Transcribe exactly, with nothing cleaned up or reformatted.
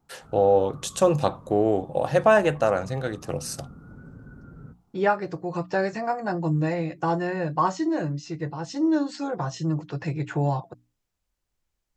어, 추천받고 어, 해봐야겠다라는 생각이 들었어. 이야기 듣고 갑자기 생각난 건데 나는 맛있는 음식에 맛있는 술 마시는 것도 되게 좋아하거든.